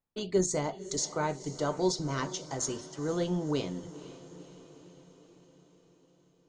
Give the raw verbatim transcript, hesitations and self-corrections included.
Gazette described the doubles match as a thrilling win.